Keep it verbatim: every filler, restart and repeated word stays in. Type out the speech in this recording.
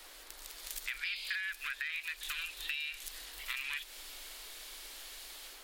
Im Winter muss einer gesund sein und muss